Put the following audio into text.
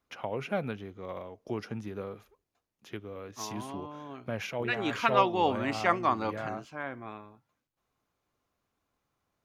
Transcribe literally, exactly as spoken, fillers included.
潮汕的这个过春节的这个习俗，哦，卖烧那你鸭、看烧到过我们鹅呀、香港的卤鸭。盆菜吗？